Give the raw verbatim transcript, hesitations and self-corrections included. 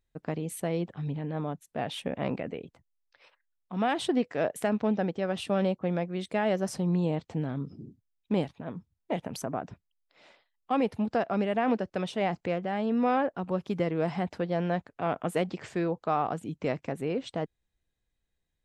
a részeid, amire nem adsz belső engedélyt. A második szempont, amit javasolnék, hogy megvizsgálj, az az, hogy miért nem. Miért nem? Miért nem szabad? Amit mutat, amire rámutattam a saját példáimmal, abból kiderülhet, hogy ennek az egyik fő oka az ítélkezés, tehát